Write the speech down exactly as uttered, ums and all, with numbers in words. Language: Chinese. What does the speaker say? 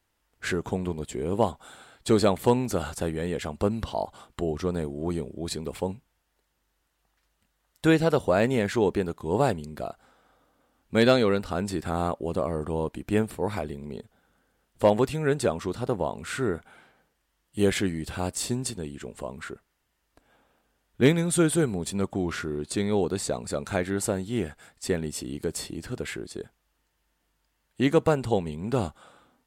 是空洞的绝望，就像疯子在原野上奔跑，捕捉那无影无形的风。对他的怀念使我变得格外敏感，每当有人谈起他，我的耳朵比蝙蝠还灵敏，仿佛听人讲述他的往事也是与他亲近的一种方式。零零碎碎母亲的故事经由我的想象开枝散叶，建立起一个奇特的世界，一个半透明的